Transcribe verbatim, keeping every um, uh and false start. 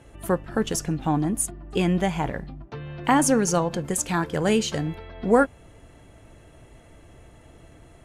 for purchase components in the header. As a result of this calculation, work